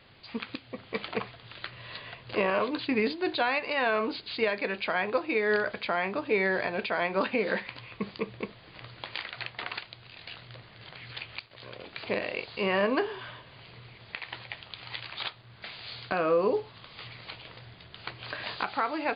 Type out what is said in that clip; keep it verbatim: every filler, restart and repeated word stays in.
M. See, these are the giant M's. See, I get a triangle here, a triangle here, and a triangle here. Okay, N. O. I probably have